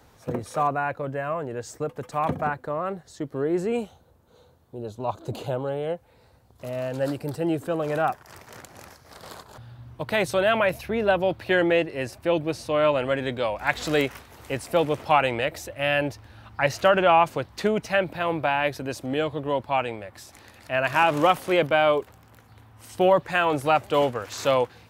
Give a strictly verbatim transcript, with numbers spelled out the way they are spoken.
So you saw that go down, you just slip the top back on, super easy. You just lock the camera here, and then you continue filling it up. Okay, so now my three-level pyramid is filled with soil and ready to go. Actually, it's filled with potting mix, and I started off with two ten pound bags of this Miracle-Gro potting mix, and I have roughly about four pounds left over. So